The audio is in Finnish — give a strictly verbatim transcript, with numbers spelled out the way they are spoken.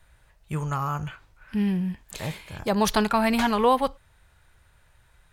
junaan. Mm. Että... Ja musta on kauhean ihana luovuttaa